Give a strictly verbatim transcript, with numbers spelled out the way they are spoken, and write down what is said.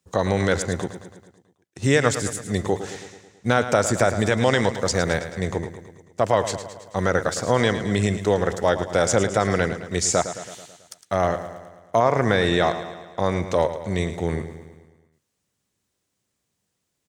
joka on mun mielestä niin kuin hienosti niin kuin näyttää sitä, että miten monimutkaisia ne niin kuin tapaukset Amerikassa on ja mihin tuomarit vaikuttaa. Ja se oli tämmöinen, missä ää, armeija antoi niin kuin